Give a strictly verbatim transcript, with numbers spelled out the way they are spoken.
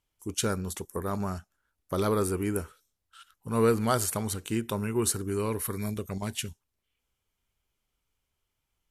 escucha nuestro programa Palabras de Vida. Una vez más estamos aquí, tu amigo y servidor Fernando Camacho.